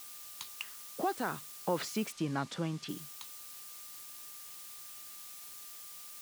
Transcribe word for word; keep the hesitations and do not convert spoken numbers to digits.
Quarter of sixty na twenty.